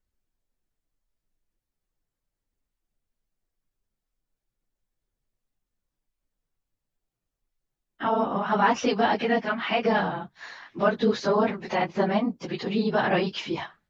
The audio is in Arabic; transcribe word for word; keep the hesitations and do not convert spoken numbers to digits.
او هبعت لك بقى كده كام حاجة، برضو صور بتاعت زمان تبي تقولي لي بقى رأيك فيها.